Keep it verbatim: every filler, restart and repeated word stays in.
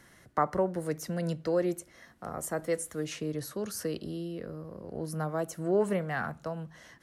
попробовать мониторить соответствующие ресурсы и узнавать вовремя о том,